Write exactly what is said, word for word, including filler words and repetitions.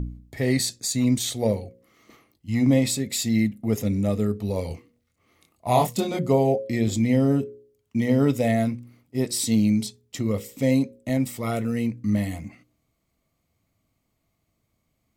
pace seems slow, you may succeed with another blow. Often the goal is nearer, nearer than it seems to a faint and flattering man.